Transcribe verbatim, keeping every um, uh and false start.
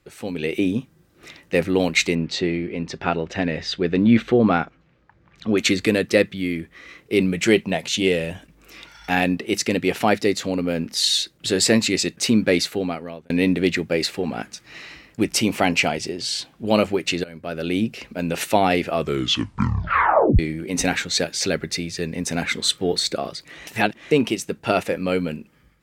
Formula E, they've launched into into paddle tennis with a new format, which is going to debut in Madrid next year. And it's going to be a five-day tournament. So essentially it's a team-based format rather than an individual-based format with team franchises, one of which is owned by the league, and the five others have been to international celebrities and international sports stars. I think it's the perfect moment